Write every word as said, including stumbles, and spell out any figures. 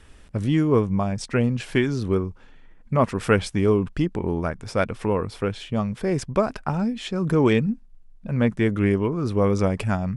A view of my strange phiz will not refresh the old people like the sight of Flora's fresh young face, but I shall go in and make the agreeable as well as I can.